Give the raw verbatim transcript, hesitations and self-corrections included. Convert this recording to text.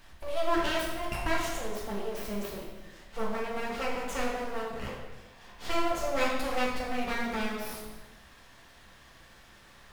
We will answer the questions for you, Susie, for one of our favorite children. How would you like to decorate our house?